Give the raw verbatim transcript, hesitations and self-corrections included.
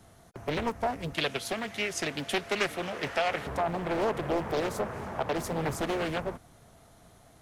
El problema está en que la persona que se le pinchó el teléfono estaba registrada a nombre de otro, producto de eso aparecen una serie de hallazgos